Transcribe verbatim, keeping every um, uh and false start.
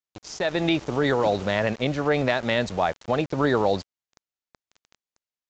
seventy-three-year-old man and injuring that man's wife. twenty-three-year-old